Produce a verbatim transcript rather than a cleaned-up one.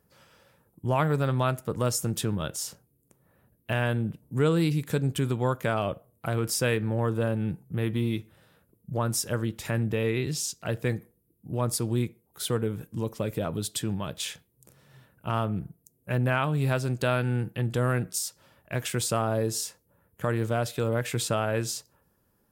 longer than a month, but less than two months. And really, he couldn't do the workout, I would say, more than maybe once every ten days. I think once a week sort of looked like that was too much. Um, and now he hasn't done endurance exercise, cardiovascular exercise,